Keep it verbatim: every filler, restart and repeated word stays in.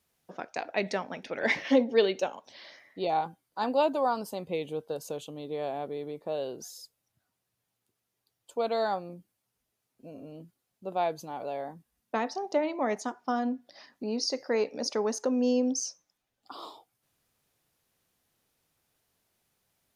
fucked up. I don't like Twitter. I really don't. Yeah. I'm glad that we're on the same page with this social media, Abby, because Twitter, um, mm-mm, the vibe's not there. Vibe's not there anymore. It's not fun. We used to create Mister Whiskum memes. Oh.